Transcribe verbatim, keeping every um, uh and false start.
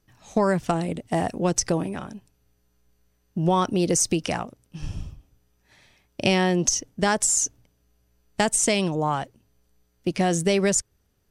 horrified at what's going on, want me to speak out. And that's that's saying a lot, because they risk